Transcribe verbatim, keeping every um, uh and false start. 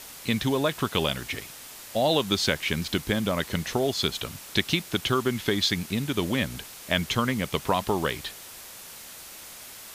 into electrical energy. All of the sections depend on a control system to keep the turbine facing into the wind and turning at the proper rate.